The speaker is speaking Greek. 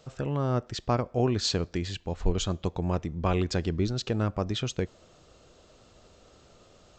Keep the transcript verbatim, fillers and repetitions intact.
θέλω να τις πάρω όλες τις ερωτήσεις που αφορούσαν το κομμάτι μπαλίτσα και business και να απαντήσω στο